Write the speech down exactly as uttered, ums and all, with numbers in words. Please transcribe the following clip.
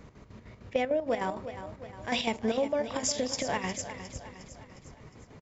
Very well, I have no more questions to ask.